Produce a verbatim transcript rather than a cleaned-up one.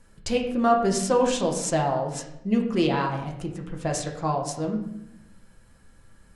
take them up as social cells, nuclei, I think the professor calls them.